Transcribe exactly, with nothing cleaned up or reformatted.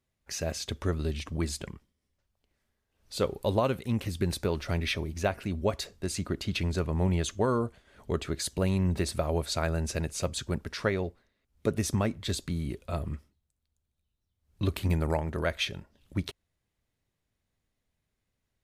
access to privileged wisdom. So a lot of ink has been spilled trying to show exactly what the secret teachings of Ammonius were, or to explain this vow of silence and its subsequent betrayal, but this might just be um, looking in the wrong direction. We